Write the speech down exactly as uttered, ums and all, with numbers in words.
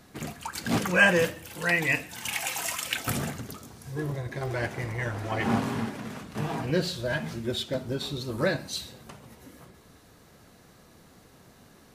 wet it, wring it. And then we're going to come back in here and wipe it. And this is actually just got, this is the rinse.